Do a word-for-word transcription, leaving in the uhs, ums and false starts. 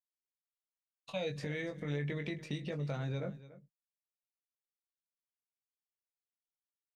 अच्छा, theory of relativity थी, क्या बताना जरा।